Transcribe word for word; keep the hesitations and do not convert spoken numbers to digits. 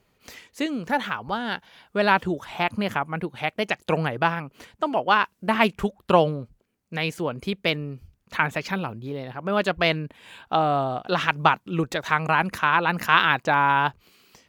ซึ่งถ้าถามว่าเวลาถูกแฮ็กเนี่ยครับมันถูกแฮ็กได้จากตรงไหนบ้างต้องบอกว่าได้ทุกตรงในส่วนที่เป็นtransaction เหล่านี้เลยนะครับไม่ว่าจะเป็นเอ่อรหัสบัตรหลุดจากทางร้านค้าร้านค้าอาจจะ